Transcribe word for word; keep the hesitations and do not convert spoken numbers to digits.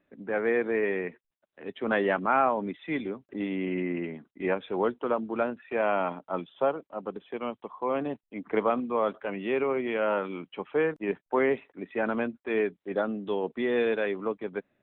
de haber eh, hecho una llamada a domicilio y, y hace vuelto la ambulancia al S A R, aparecieron estos jóvenes increpando al camillero y al chofer y después livianamente tirando piedra y bloques de